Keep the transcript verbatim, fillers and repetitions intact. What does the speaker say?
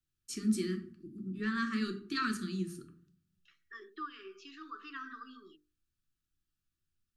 情节原来还有第二层意思。呃，对，其实我非常同意你